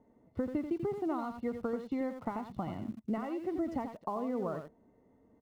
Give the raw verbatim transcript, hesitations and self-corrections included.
For fifty percent off your first year of Crash Plan, now you can protect all your work